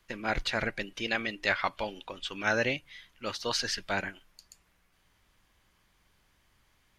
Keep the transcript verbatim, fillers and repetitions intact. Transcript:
Se marcha repentinamente a Japón con su madre, los dos se separan.